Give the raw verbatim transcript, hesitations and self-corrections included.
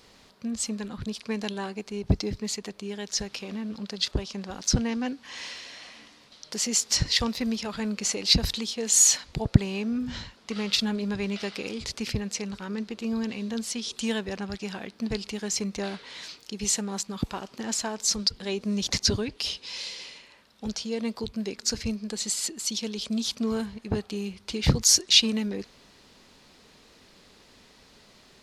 sind dann auch nicht mehr in der Lage, die Bedürfnisse der Tiere zu erkennen und entsprechend wahrzunehmen. Das ist schon für mich auch ein gesellschaftliches Problem. Die Menschen haben immer weniger Geld, die finanziellen Rahmenbedingungen ändern sich, Tiere werden aber gehalten, weil Tiere sind ja gewissermaßen auch Partnerersatz und reden nicht zurück. Und hier einen guten Weg zu finden, das ist sicherlich nicht nur über die Tierschutzschiene möglich.